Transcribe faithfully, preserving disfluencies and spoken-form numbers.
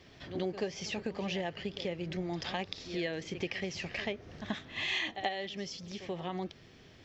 Donc c'est sûr que quand j'ai appris qu'il y avait Doom Mantra qui euh, s'était créé sur Cré, euh, je me suis dit il faut vraiment